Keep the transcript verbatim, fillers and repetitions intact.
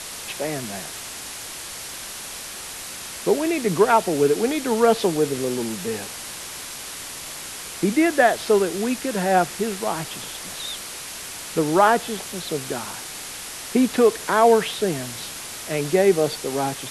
Stand that. But we need to grapple with it. We need to wrestle with it a little bit. He did that so that we could have His righteousness, the righteousness of God. He took our sins and gave us the righteousness.